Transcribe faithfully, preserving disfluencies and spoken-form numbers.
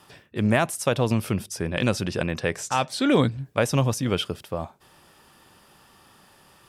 Im März zweitausendfünfzehn, erinnerst du dich an den Text? Absolut. Weißt du noch, was die Überschrift war?